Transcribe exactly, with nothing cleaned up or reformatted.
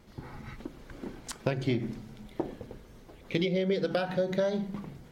Thank you. Can you hear me at the back okay?